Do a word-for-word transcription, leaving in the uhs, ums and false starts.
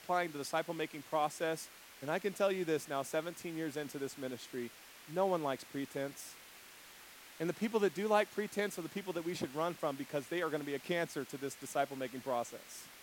applying the disciple-making process. And I can tell you this now, seventeen years into this ministry, no one likes pretense. And the people that do like pretense are the people that we should run from because they are going to be a cancer to this disciple-making process.